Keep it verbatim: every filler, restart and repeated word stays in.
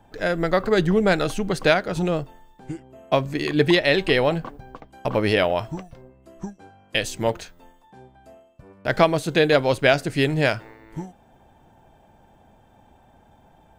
at man godt kan være julemand og super stærk og sådan noget. Og levere alle gaverne. Hopper vi herover. Ja, smukt. Der kommer så den der vores værste fjende her.